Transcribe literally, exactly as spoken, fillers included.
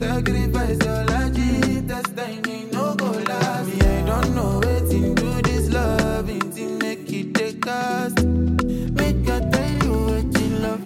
Sacrifice your logic, that's tiny, no go last. Me, I don't know waiting, do this love, to make it take us. Make I tell you what you love